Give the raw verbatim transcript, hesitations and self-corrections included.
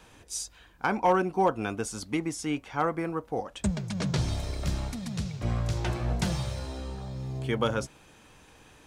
I'm Oren Gordon, and this is B B C Caribbean Report. Cuba has